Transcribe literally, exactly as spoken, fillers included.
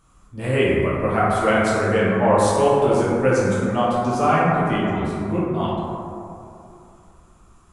Nay, but perhaps you answer again, are sculptors at present who not design cathedrals, who could not?